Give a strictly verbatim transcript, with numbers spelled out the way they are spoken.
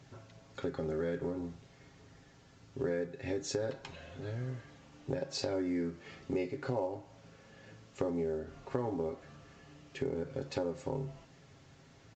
click on the red one, red headset there. That's how you make a call from your Chromebook to a, a telephone.